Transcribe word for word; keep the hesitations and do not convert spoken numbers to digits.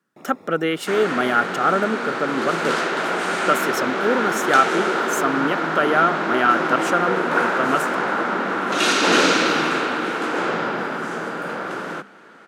तीर्थप्रदेशे मया चारणं कृतं वर्तते तस्य सम्पूर्णस्यापि सम्यक्तया मया दर्शनं कृतमस्ति।